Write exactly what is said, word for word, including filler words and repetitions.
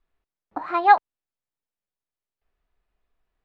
おはよう。